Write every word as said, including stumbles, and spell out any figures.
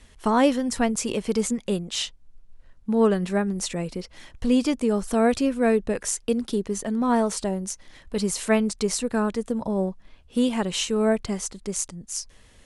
Five and twenty if it is an inch. Morland remonstrated, pleaded the authority of road books, innkeepers and milestones, but his friend disregarded them all. He had a surer test of distance.